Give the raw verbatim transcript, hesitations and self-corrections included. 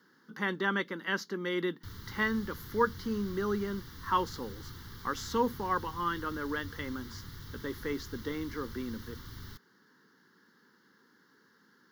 The pandemic, an estimated ten to fourteen million households are so far behind on their rent payments that they face the danger of being evicted.